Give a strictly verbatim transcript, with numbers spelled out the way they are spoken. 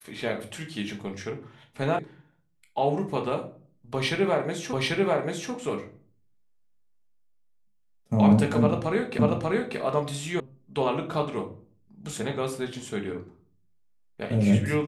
yani Türkiye için konuşuyorum. Fener Avrupa'da başarı vermesi çok başarı vermesi çok zor. Abi Tamam. takımlarda para yok ki. Takımlarda para yok ki. Adam diziyor dolarlık kadro. Bu sene Galatasaray için söylüyorum. Ya iki yüz Evet. milyon